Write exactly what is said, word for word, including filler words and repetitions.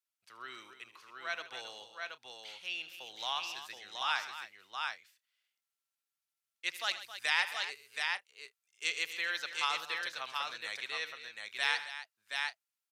through incredible, incredible, painful losses in your life. In your life, it's like that. Like that. If there is a positive to come from the negative, that that